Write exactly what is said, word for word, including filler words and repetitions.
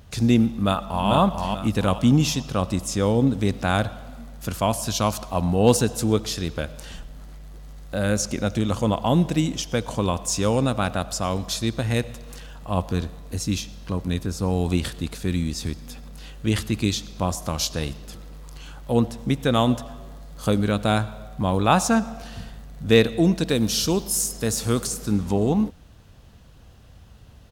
nimmt man an, in der rabbinischen Tradition wird der Verfasserschaft an Mose zugeschrieben. Es gibt natürlich auch noch andere Spekulationen, wer den Psalm geschrieben hat, aber es ist, glaube ich, nicht so wichtig für uns heute. Wichtig ist, was da steht. Und miteinander können wir ja den mal lesen. Wer unter dem Schutz des Höchsten wohnt,